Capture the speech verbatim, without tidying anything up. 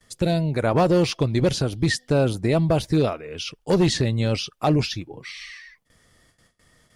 Muestran grabados con diversas vistas de ambas ciudades o diseños alusivos.